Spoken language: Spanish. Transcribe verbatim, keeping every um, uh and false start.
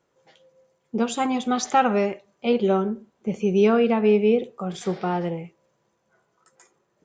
Dos años más tarde, Eylon decidió ir a vivir con su padre.